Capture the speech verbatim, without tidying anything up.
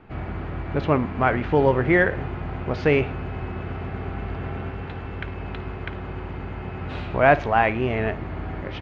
This one might be full over here. Let's see. Well, that's laggy, ain't it?